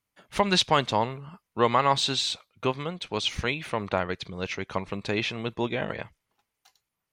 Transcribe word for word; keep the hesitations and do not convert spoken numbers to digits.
From this point on, Romanos's government was free from direct military confrontation with Bulgaria.